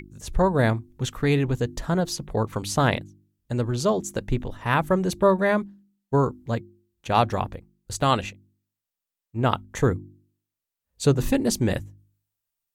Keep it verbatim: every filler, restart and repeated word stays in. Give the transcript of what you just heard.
This program was created with a ton of support from science, and the results that people have from this program were like jaw-dropping, astonishing. Not true. So the fitness myth